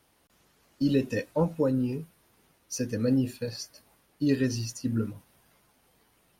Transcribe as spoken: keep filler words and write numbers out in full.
Il était empoigné, c'était manifeste, irrésistiblement.